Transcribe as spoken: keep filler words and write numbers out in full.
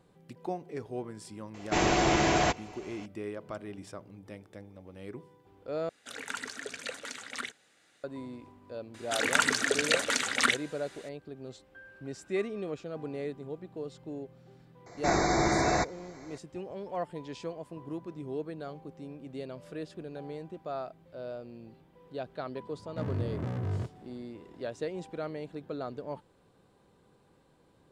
Ticon é jovem Sion já pico é ideia para realizar um think tank na Bonaire? Die um, grada, maar para que eigenlijk nos mistério inovação na Bonaire tem hobby cosco ja mas tem uma organização ou um grupo de jovens não que tem ideia não fresco na mente para um, ja cambiar coisa na Bonaire e ja se inspirar me eigenlijk para landen